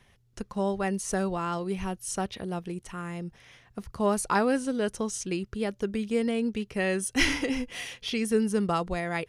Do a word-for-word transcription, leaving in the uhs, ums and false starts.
The call went so well. We had such a lovely time. Of course, I was a little sleepy at the beginning because she's in Zimbabwe right